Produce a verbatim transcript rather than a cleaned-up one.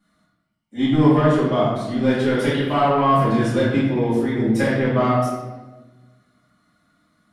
You do a virtual box. You let your take your power off and just let people freaking tap your box.